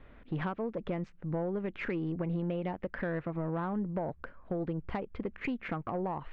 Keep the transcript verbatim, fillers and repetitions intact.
He huddled against the bole of a tree when he made out the curve of a round bulk holding tight to the tree trunk aloft.